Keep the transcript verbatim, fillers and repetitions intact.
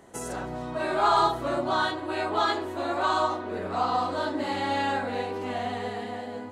We're all for one, we're one for all, we're all American.